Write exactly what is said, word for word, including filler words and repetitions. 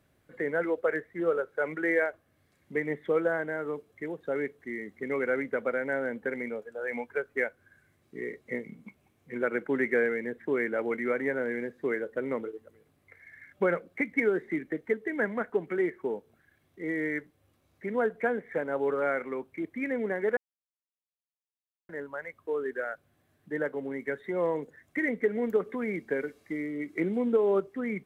En algo parecido a la Asamblea venezolana, que vos sabés que, que no gravita para nada en términos de la democracia eh, en, en la República de Venezuela, Bolivariana de Venezuela, hasta el nombre de cambiar. Bueno, ¿qué quiero decirte? Que el tema es más complejo, eh, que no alcanzan a abordarlo, que tienen una gran en el manejo de la, de la comunicación, creen que el mundo es Twitter, que el mundo Twitter